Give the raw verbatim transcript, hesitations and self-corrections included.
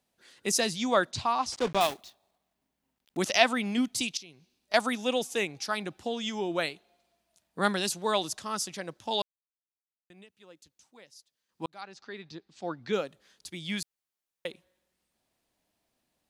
It says, you are tossed about with every new teaching, every little thing trying to pull you away. Remember, this world is constantly trying to pull, manipulate, to twist what God has created to, for good to be used away.